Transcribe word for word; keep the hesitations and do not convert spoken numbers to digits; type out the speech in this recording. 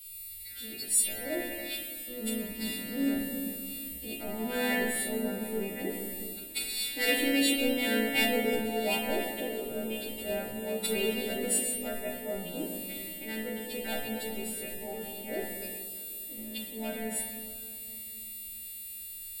Die Aura ist so grün. Meditation become everything rapid, but it will make it uh, more gray, but this is perfect for me. And I'm going to take out into this bowl here. And water is